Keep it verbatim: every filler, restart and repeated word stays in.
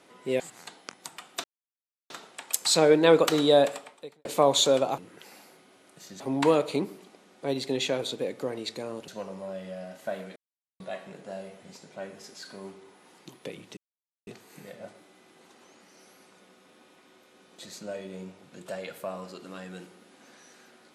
Yeah. So now we've got the uh, file server up. This is I'm working. Bailey's going to show us a bit of Granny's Garden. It's one of my uh, favourite back in the day. I used to play this at school. I bet you did. Yeah. Just loading the data files at the moment.